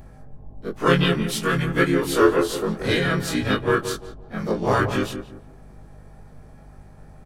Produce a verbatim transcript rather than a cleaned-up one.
the premium streaming video service from A M C Networks and the largest